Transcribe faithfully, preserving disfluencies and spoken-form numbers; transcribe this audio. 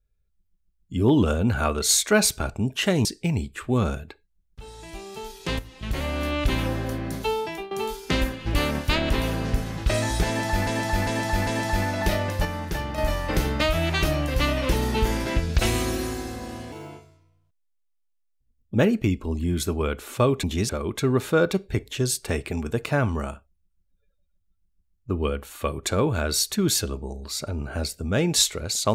You'll learn how the stress pattern changes in each word. Many people use the word photo to refer to pictures taken with a camera. The word photo has two syllables and has the main stress on